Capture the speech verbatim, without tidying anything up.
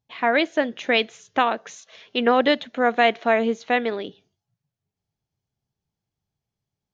Harrison trades stocks in order to provide for his family.